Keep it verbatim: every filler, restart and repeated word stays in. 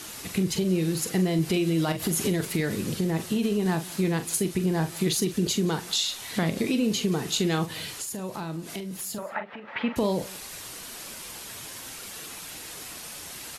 continues, and then daily life is interfering. You're not eating enough. You're not sleeping enough. You're sleeping too much. Right. You're eating too much, you know. So, um, and so I think people